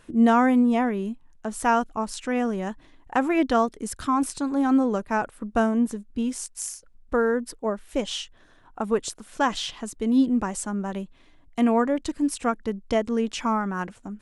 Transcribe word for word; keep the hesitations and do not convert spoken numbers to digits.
Ngarrindjeri of South Australia, every adult is constantly on the lookout for bones of beasts, birds, or fish, of which the flesh has been eaten by somebody, in order to construct a deadly charm out of them.